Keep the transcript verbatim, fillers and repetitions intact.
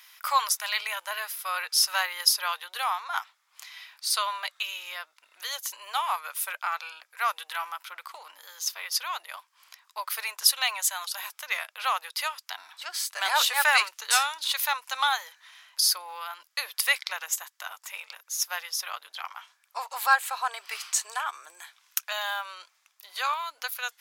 konstnärlig ledare för Sveriges radiodrama, som är vid ett nav för all radiodramaproduktion i Sveriges Radio. Och för inte så länge sedan så hette det Radioteatern. Just det, men jag, tjugofemte, jag ja, tjugofemte maj så utvecklades detta till Sveriges radiodrama. Och, och varför har ni bytt namn? Um, ja, därför att